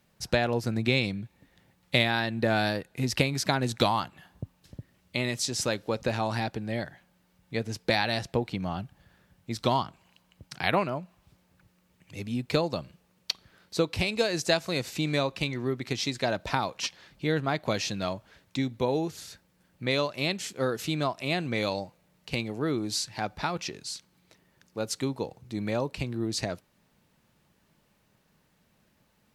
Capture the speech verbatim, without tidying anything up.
battles in the game, and uh, his Kangaskhan is gone. And it's just like, what the hell happened there? You got this badass Pokemon. He's gone. I don't know. Maybe you killed him. So Kanga is definitely a female kangaroo because she's got a pouch. Here's my question, though. Do both male and or female and male kangaroos have pouches? Let's Google. Do male kangaroos have